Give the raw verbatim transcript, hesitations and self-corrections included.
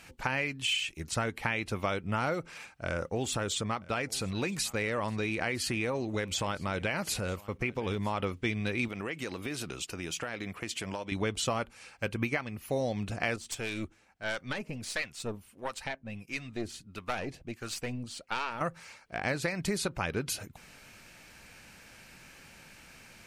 page. It's okay to vote no. Uh, also some updates and links there on the A C L website, no doubt, uh, for people who might have been even regular visitors to the Australian Christian Lobby website uh, to become informed as to Uh, making sense of what's happening in this debate, because things are, as anticipated,